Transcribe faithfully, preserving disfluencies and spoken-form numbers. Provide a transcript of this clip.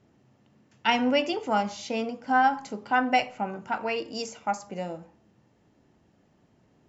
I'm waiting for Shanequa to come back from Parkway East Hospital